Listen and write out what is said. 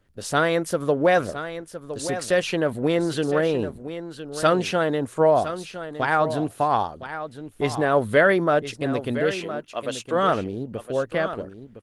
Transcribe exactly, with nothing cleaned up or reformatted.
the science of the weather, science of the, the weather, succession of winds and rain, of winds and rain, sunshine and frost, sunshine and clouds, frost, and fog, clouds and fog, is now very much in the condition of astronomy before Kepler.